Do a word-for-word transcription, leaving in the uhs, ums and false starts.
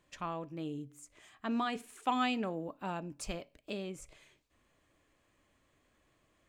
child needs. And my final um, tip is